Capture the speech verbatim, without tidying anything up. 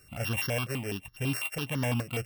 As a slide release, please take a moment to